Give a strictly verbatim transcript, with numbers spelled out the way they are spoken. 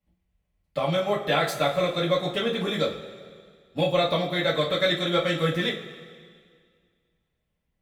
ତମେ ମୋ ଟ୍ୟାକ୍ସ ଦାଖଲ କରିବାକୁ କେମିତି ଭୁଲିଗଲ? ମୁଁ ପରା ତମକୁ ଏଇଟା ଗତକାଲି କରିବା ପାଇଁ କହିଥିଲି।